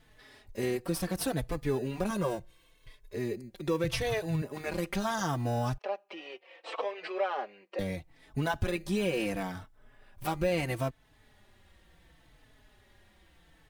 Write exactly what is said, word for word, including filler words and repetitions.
Eh, questa canzone è proprio un brano eh, dove c'è un, un reclamo a tratti scongiurante, una preghiera. Va bene, va